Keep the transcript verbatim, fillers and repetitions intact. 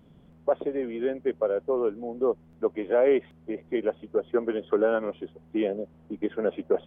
va a ser evidente para todo el mundo lo que ya es, es que la situación venezolana no se sostiene y que es una situación